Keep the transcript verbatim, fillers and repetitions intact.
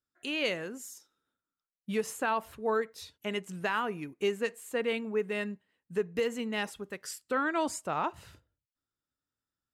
is your self-worth and its value? Is it sitting within the busyness with external stuff?